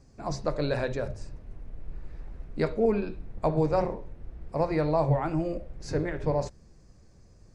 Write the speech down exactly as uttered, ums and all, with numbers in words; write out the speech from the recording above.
أصدق اللهجات. يقول أبو ذر رضي الله عنه: سمعت رسول